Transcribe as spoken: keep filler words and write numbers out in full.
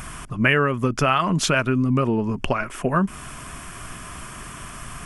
The mayor of the town sat in the middle of the platform.